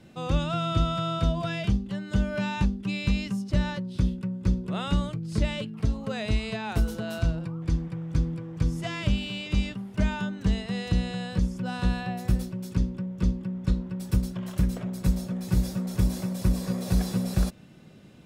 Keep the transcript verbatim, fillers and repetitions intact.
Oh, wait, and the Rockies touch won't take away our love, save you from this life.